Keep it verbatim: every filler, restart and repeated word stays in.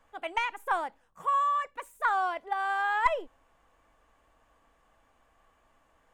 มันเป็นแม่ประเสริฐโคตรประเสริฐเลย